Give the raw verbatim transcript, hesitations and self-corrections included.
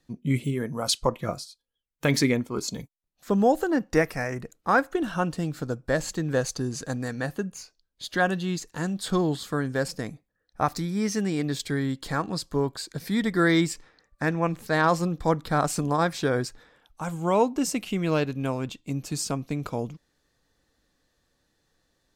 you hear in Rust podcasts. Thanks again for listening. For more than a decade, I've been hunting for the best investors and their methods, strategies, and tools for investing. After years in the industry, countless books, a few degrees, and one thousand podcasts and live shows, I've rolled this accumulated knowledge into something called